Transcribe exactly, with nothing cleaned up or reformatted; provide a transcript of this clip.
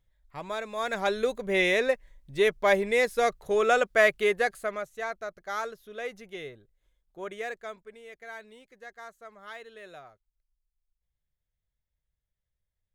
हमर मन हल्लुक भेल जे पहिनेसँ खोलल पैकेजक समस्या तत्काल सुलझि गेल। कोरियर कंपनी एकरा नीक जकाँ सम्हारि लेलक।